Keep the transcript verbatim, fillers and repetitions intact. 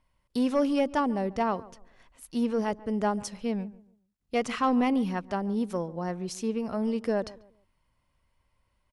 Evil he had done, no doubt, as evil had been done to him. Yet how many have done evil while receiving only good?